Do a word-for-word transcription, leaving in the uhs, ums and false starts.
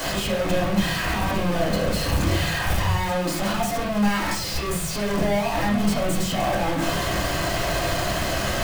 children have been murdered. And the husband, Matt, is still there and he takes a shotgun.